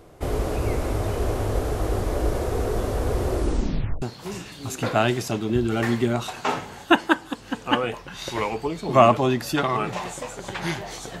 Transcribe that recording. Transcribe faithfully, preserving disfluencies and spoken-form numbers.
Parce qu'il paraît que ça donnait de la vigueur. Ah ouais, pour la reproduction. Pour la reproduction. Ouais.